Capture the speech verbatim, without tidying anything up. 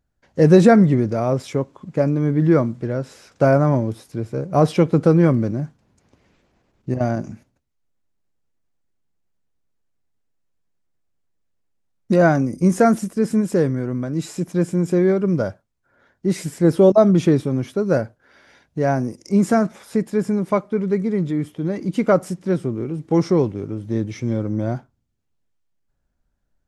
Edeceğim gibi de az çok kendimi biliyorum biraz. Dayanamam o strese. Az çok da tanıyorum beni. Yani yani insan stresini sevmiyorum ben. İş stresini seviyorum da. İş stresi olan bir şey sonuçta da. Yani insan stresinin faktörü de girince üstüne iki kat stres oluyoruz. Boşu oluyoruz diye düşünüyorum ya.